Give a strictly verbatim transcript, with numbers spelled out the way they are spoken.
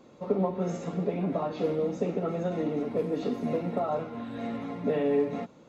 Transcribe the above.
Uma posição bem abaixo, eu não sento na mesa dele, eu quero deixar isso bem claro. É,